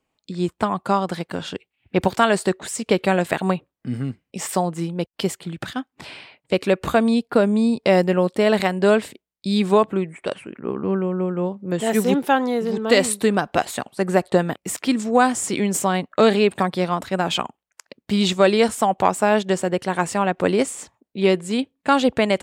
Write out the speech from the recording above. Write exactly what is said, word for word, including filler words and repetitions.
il est encore de récocher. Mais pourtant, là, ce coup-ci, quelqu'un l'a fermé. Mm-hmm. Ils se sont dit, mais qu'est-ce qui lui prend? Fait que le premier commis euh, de l'hôtel, Randolph, il va, puis il dit, là, là, là, là, là, monsieur, vous, me vous testez ma patience, exactement. Ce qu'il voit, c'est une scène horrible quand il est rentré dans la chambre. Puis je vais lire son passage de sa déclaration à la police. Il a dit « Quand j'ai pénétré